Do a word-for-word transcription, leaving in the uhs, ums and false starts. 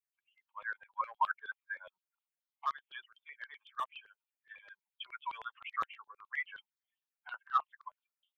a key player in the oil market. And obviously, as we're seeing, any disruption in to its oil infrastructure or the region has consequences.